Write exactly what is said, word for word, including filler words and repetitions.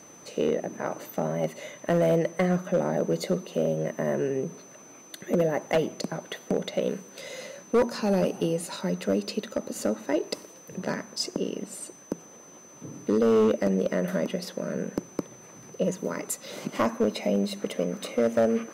to about five, and then alkali we're talking um, maybe like eight up to fourteen. What colour is hydrated copper sulphate? That is blue, and the anhydrous one is white. How can we change between the two of them?